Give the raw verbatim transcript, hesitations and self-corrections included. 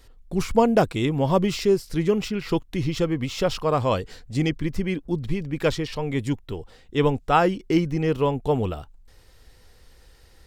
কুষ্মান্ডাকে মহাবিশ্বের সৃজনশীল শক্তি হিসাবে বিশ্বাস করা হয়, যিনি পৃথিবীর উদ্ভিদ বিকাশের সঙ্গে যুক্ত, এবং তাই এই দিনের রং কমলা।